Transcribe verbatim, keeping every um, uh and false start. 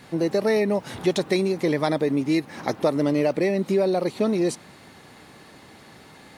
de terreno y otras técnicas que les van a permitir actuar de manera preventiva en la región y de